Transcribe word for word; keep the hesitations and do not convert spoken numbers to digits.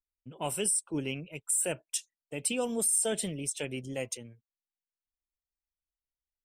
of his schooling except that he almost certainly studied Latin.